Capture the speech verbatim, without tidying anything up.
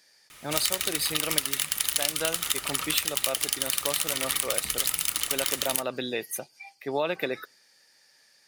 È una sorta di sindrome di Stendhal che colpisce la parte più nascosta del nostro essere, quella che brama la bellezza, che vuole che le